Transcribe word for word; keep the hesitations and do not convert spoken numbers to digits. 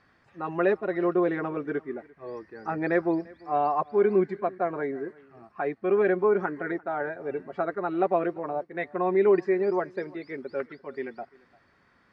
നമ്മളെ പിറകിലോട്ട് വലിക്കണ പോലത്തെ ഒരു ഫീലാണ്. അങ്ങനെ പോകും. അപ്പൊ ഒരു നൂറ്റി പത്താണ് റേഞ്ച്. ഹൈപ്പർ വരുമ്പോൾ ഒരു ഹൺഡ്രഡിൽ താഴെ വരും. പക്ഷെ അതൊക്കെ നല്ല പവറിൽ പോണതാണ്. പിന്നെ എക്കണോമിയിൽ ഓടിച്ചു കഴിഞ്ഞാൽ ഒരു വൺ സെവൻറ്റി ഒക്കെ ഉണ്ട് തേർട്ടി ഫോർട്ടിയിലിട്ടാ.